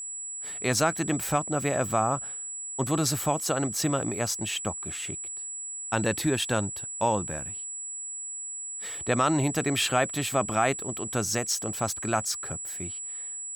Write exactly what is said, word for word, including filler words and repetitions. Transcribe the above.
Er sagte dem Pförtner, wer er war, und wurde sofort zu einem Zimmer im ersten Stock geschickt. An der Tür stand Alberg. Der Mann hinter dem Schreibtisch war breit und untersetzt und fast glatzköpfig.